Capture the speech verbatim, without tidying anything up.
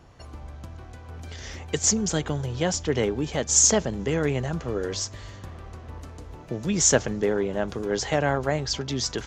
It seems like only yesterday we had seven Barian Emperors. We seven Barian Emperors had our ranks reduced to